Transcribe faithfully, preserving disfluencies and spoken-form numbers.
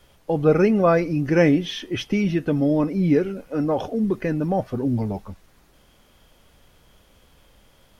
Op de ringwei yn Grace is tiisdeitemoarn jier in noch ûnbekende man ferûngelokken.